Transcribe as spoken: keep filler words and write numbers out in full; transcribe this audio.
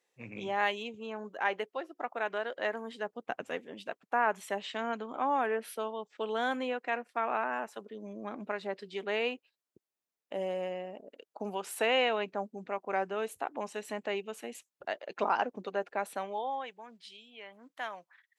E Uhum. aí vinham aí depois do procurador eram os deputados, aí vinham os deputados se achando: "Olha, eu sou fulano e eu quero falar sobre um um projeto de lei, eh, com você ou então com o procurador", eu disse: "Tá bom, você senta aí, vocês", eh, claro, com toda a educação: "Oi, bom dia, então".